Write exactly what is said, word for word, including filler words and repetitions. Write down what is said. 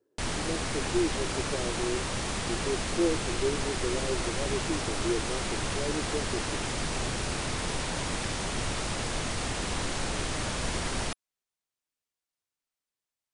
Much confusion society because sports endangers the lives of other people who have not the slightest interest in it.